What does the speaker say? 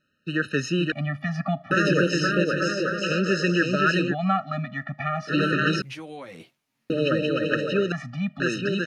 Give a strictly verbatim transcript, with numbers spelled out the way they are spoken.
Your physique and your physical prowess. Changes in your body will not limit your capacity to joy. I feel this deeply.